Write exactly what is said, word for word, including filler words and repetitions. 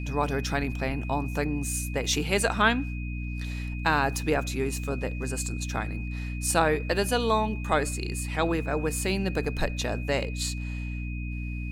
Dorado training plan on things that she has at home uh, to be able to use for that resistance training. So it is a long process. However, we're seeing the bigger picture that